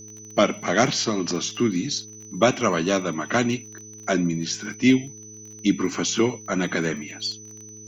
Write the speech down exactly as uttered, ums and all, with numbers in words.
Per pagar-se els estudis, va treballar de mecànic, administratiu i professor en acadèmies.